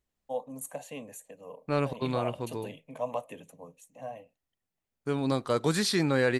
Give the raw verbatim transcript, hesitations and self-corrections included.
お難しいんですけど、なるほど、なる今、ちょっとほど。頑張っているところですね。はい。でもなんか、ご自身のやり